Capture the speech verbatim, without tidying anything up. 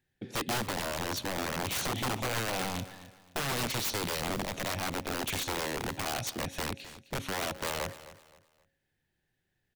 that you've been on as well, that you're um, more interested in, that I haven't been interested in in the past, I think, if we're out there.